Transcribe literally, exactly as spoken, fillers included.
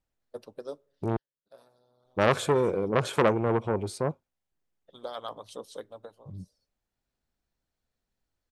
وكده. مم. آه مالكش مالكش في الأجنبي خالص صح؟ لا لا، ما تشوفش أجنبي خالص.